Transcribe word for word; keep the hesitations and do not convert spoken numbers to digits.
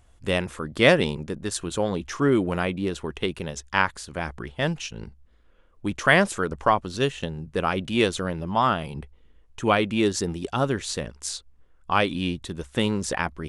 Then, forgetting that this was only true when ideas were taken as acts of apprehension, we transfer the proposition that ideas are in the mind to ideas in the other sense, that is to the things apprehended.